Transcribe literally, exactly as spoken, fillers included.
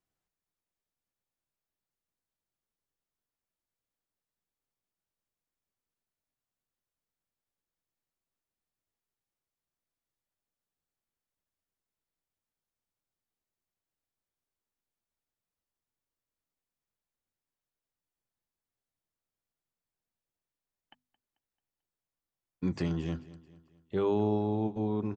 Entendi. Eu